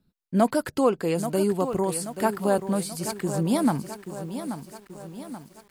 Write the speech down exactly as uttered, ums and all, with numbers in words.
Но как только я задаю вопрос, как вы относитесь к изменам,